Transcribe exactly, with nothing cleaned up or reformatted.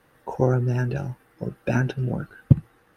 Coromandel or bantam work.